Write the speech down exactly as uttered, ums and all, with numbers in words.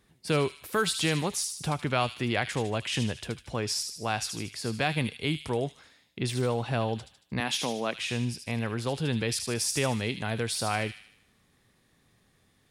So first, Jim, let's talk about the actual election that took place last week. So back in April, Israel held national elections, and it resulted in basically a stalemate. Neither side